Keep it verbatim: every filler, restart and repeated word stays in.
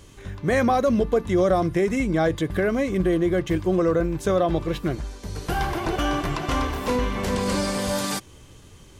மே மாதம் முப்பத்தி ஓராம் தேதி ஞாயிற்றுக்கிழமை இன்றைய நிகழ்ச்சியில் உங்களுடன் சிவராமகிருஷ்ணன்.